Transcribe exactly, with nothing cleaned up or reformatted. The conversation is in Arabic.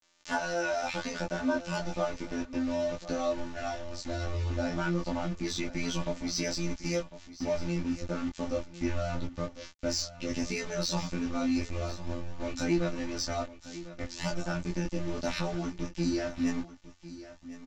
حقيقة ما تحدث عن فكرة انه اقتراب من العالم الاسلامي، ولا مع انه طبعا في في صحفي سياسيين كثير مواطنين بالفترة المفضلة فيما دكتور، بس كثير من الصحف الليبرالية في الوقت والقريبة من اليسار تتحدث عن فكرة انه تحول تركيا من